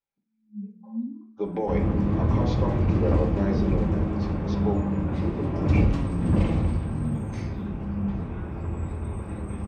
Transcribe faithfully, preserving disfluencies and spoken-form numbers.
The boy, accustomed to the organizing event, spoke through the bush.